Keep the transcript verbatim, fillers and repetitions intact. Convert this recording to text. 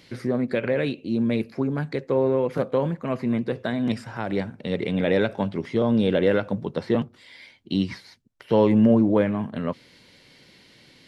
sido mi carrera y, y me fui más que todo, o sea, todos mis conocimientos están en esas áreas, en en el área de la construcción y el área de la computación, y soy muy bueno en lo